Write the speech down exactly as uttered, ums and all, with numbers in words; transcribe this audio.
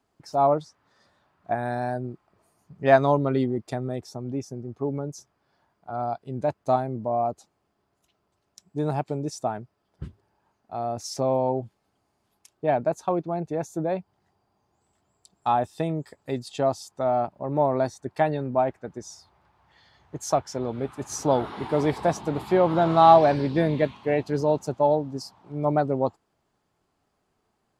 six hours, and yeah, normally we can make some decent improvements uh, in that time, but didn't happen this time. Uh, so yeah, that's how it went yesterday. I think it's just uh, or more or less the Canyon bike that is, it sucks a little bit. It's slow because we've tested a few of them now and we didn't get great results at all, this no matter what